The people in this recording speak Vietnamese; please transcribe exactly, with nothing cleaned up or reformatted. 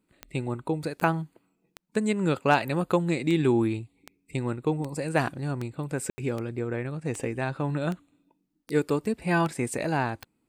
thì nguồn cung sẽ tăng. Tất nhiên ngược lại, nếu mà công nghệ đi lùi thì nguồn cung cũng sẽ giảm, nhưng mà mình không thật sự hiểu là điều đấy nó có thể xảy ra không nữa. Yếu tố tiếp theo thì sẽ là